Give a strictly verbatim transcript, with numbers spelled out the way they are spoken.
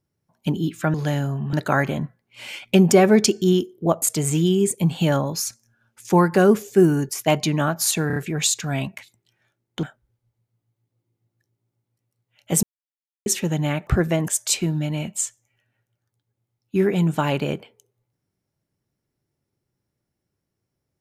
and eat from bloom in the garden. Endeavor to eat what's disease and heals. Forgo foods that do not serve your strength. As for the neck prevents two minutes, you're invited